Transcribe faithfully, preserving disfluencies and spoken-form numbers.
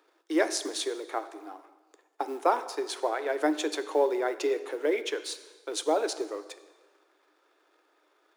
Yes, Monsieur le Cardinal, and that is why I venture to call the idea courageous as well as devoted.